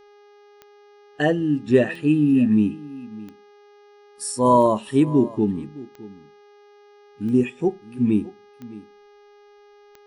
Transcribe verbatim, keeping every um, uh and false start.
الجحيم صاحبكم لحكم